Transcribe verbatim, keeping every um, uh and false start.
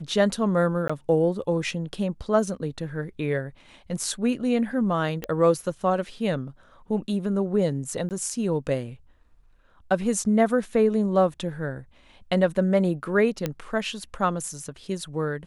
gentle murmur of old ocean came pleasantly to her ear, and sweetly in her mind arose the thought of him whom even the winds and the sea obey, of his never-failing love to her, and of the many great and precious promises of his word,